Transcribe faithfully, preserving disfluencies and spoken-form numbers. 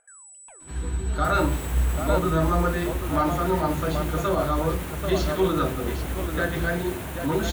कारण बौद्ध धर्मामध्ये माणसानं माणसाशी कसं वागावं हे शिकवलं जातं. त्या ठिकाणी मनुष्य